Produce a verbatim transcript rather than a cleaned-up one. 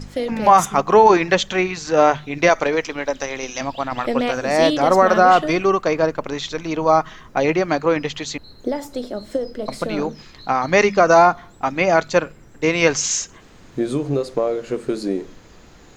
Agro industries India private limited ಅಂತ ಹೇಳಿ ನೇಮಕವನ್ನ ಮಾಡಿಕೊಳ್ತಾ ಇದ್ದಾರೆ. ಧಾರವಾಡದ ಬೇಲೂರು ಕೈಗಾರಿಕಾ ಪ್ರದೇಶದಲ್ಲಿ ಇರುವ ಎಡಿಎಂ ಅಗ್ರೋ ಇಂಡಸ್ಟ್ರೀಸ್ ಕಂಪನಿಯು ಅಮೆರಿಕಾದ May archer Daniels Wir suchen das Magische für Sie.